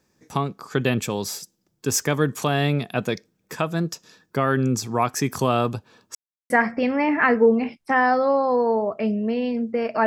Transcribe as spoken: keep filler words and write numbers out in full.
punk credentials. Discovered playing at the Covent Gardens Roxy Club. ¿Tienes algún estado en mente?